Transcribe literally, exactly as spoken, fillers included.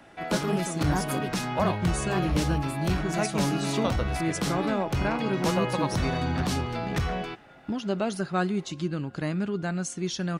Donesem na stôl. Napísali jeden z nich za stolicu koji je sproveo pravu revoluciju u sviranju na violini. Možda baš zahvaljujući Gidonu Kremeru danas više ne